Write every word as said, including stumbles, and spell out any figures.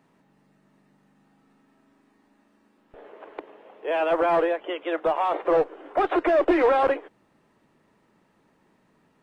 Yeah, that Rowdy, I can't get him to the hospital. What's it going to be, Rowdy?